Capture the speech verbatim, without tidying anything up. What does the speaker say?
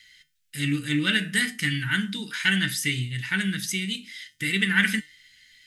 الو- الولد ده كان عنده حالة نفسية، الحالة النفسية دي تقريبا، عارف